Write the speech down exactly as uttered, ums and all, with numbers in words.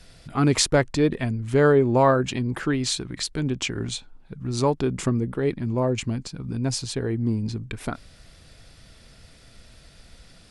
An unexpected and very large increase of expenditures had resulted from the great enlargement of the necessary means of defense.